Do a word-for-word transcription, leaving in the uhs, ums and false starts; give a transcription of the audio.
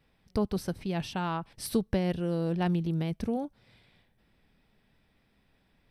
totul să fie așa super la milimetru.